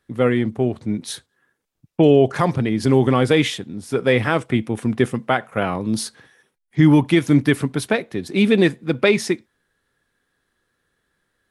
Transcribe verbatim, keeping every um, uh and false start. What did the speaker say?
very important for companies and organizations that they have people from different backgrounds who will give them different perspectives. Even if the basic